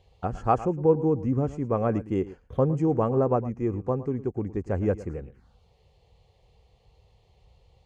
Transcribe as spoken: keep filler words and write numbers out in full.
আর শাসকবর্গ দ্বিভাষী বাঙালিকে খঞ্জ বাংলাবাদীতে রূপান্তরিত করিতে চাহিয়াছিলেন।